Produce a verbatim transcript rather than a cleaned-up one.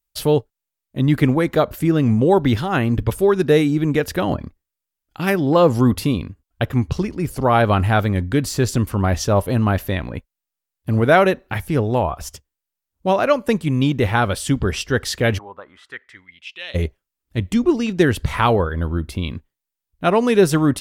successful, and you can wake up feeling more behind before the day even gets going. I love routine. I completely thrive on having a good system for myself and my family. And without it, I feel lost. While I don't think you need to have a super strict schedule that you stick to each day, I do believe there's power in a routine. Not only does a routine